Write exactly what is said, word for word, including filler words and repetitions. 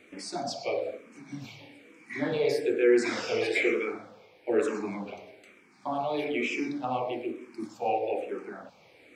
Makes sense, but the idea is that there is, there is a sort of a horizontal movement. Finally, you should allow people to fall off your pyramid.